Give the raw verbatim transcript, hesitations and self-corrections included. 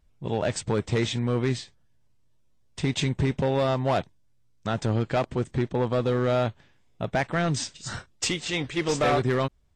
little exploitation movies, teaching people um, what? Not to hook up with people of other uh, uh, backgrounds? Just teaching people Stay about with your own